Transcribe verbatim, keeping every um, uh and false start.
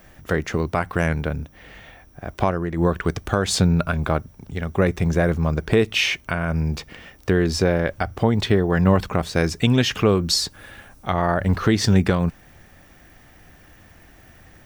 very troubled background, and uh, Potter really worked with the person and got, you know, great things out of him on the pitch. And there's a, a point here where Northcroft says English clubs are increasingly going